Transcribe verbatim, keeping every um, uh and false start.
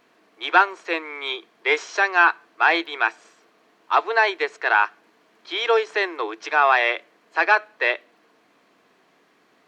にばん線に列車が参ります。危ないですから黄色い線の内側へ下がって